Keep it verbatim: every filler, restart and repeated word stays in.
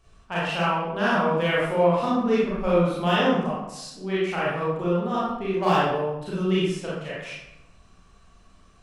I shall now therefore humbly propose my own thoughts, which I hope will not be liable to the least objection.